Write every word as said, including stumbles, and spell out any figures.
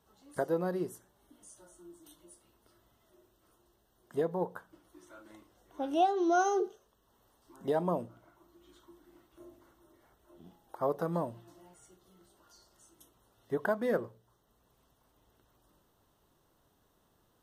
Cadê o nariz? E a boca? Cadê a mão? E a mão? A outra mão? E o cabelo?